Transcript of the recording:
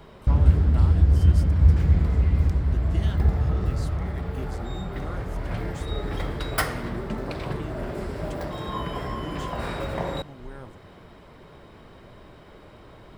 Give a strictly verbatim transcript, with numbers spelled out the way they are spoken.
Non-existent. But then the Holy Spirit gives new birth to your spirit. I'm aware of it.